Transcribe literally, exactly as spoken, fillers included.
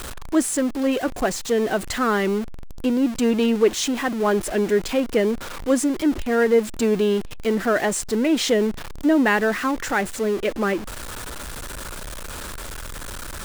was simply a question of time. Any duty which she had once undertaken was an imperative duty in her estimation, no matter how trifling it might be.